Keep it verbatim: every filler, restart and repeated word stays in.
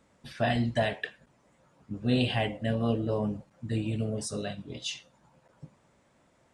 felt that Wei had never learned the universal language.